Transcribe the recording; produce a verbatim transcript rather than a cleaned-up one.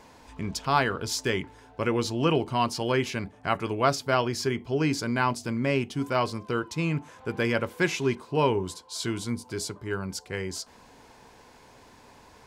entire estate. But it was little consolation after the West Valley City Police announced in May two thousand thirteen that they had officially closed Susan's disappearance case.